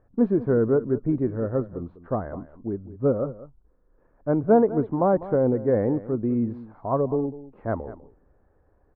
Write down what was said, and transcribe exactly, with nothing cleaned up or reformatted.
Missus Herbert repeated her husband's triumph with the, and then it was my turn again for these horrible camels.